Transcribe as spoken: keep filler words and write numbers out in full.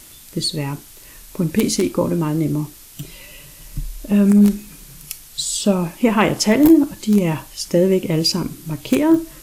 desværre. På en P C går det meget nemmere. Øhm, så her har jeg tallene, og de er stadigvæk alle sammen markeret.